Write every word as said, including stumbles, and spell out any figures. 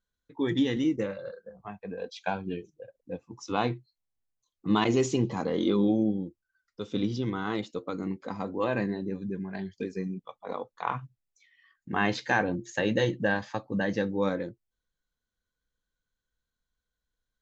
categoria ali da, da marca da, dos carros da, da, da Volkswagen. Mas assim, cara, eu tô feliz demais, tô pagando o carro agora, né? Devo demorar uns dois anos para pagar o carro. Mas, cara, sair da, da faculdade agora